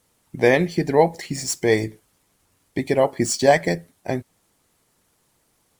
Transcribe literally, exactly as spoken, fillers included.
Then he dropped his spade, picked up his jacket and